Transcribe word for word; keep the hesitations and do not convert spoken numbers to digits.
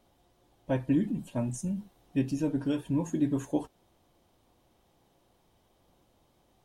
Bei Blütenpflanzen wird dieser Begriff nur für die Befruchtung